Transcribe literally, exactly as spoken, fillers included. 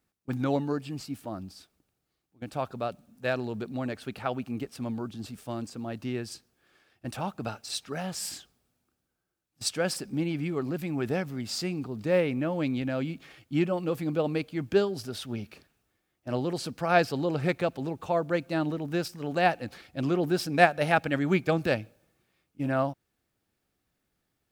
with no emergency funds. We're going to talk about that a little bit more next week, how we can get some emergency funds, some ideas, and talk about stress. The stress that many of you are living with every single day, knowing, you know, you, you don't know if you're going to be able to make your bills this week. And a little surprise, a little hiccup, a little car breakdown, a little this, little that, and, and little this and that, they happen every week, don't they? You know?